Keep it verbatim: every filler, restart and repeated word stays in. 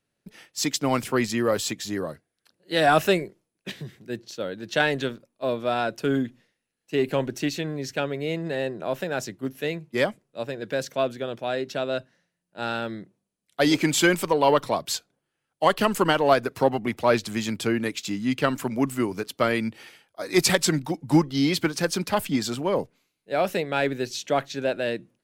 six nine three zero six zero. Yeah, I think the sorry the change of of uh, two tier competition is coming in, and I think that's a good thing. Yeah, I think the best clubs are going to play each other. Um, are you concerned for the lower clubs? I come from Adelaide that probably plays Division Two next year. You come from Woodville that's been it's had some good years, but it's had some tough years as well. Yeah, I think maybe the structure that they